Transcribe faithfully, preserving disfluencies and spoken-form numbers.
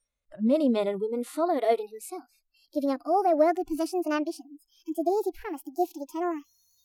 Many men and women followed Odin himself, giving up all their worldly possessions and ambitions, and to these he promised the gift of eternal life.